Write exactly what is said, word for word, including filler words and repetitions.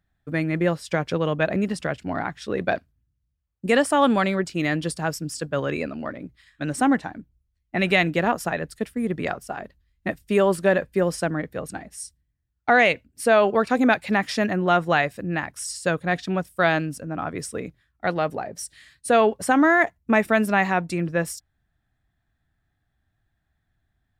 moving. Maybe I'll stretch a little bit. I need to stretch more actually, but get a solid morning routine in just to have some stability in the morning in the summertime. And again, get outside. It's good for you to be outside. And it feels good. It feels summery. It feels nice. All right. So we're talking about connection and love life next. So connection with friends and then obviously our love lives. So summer, my friends and I have deemed this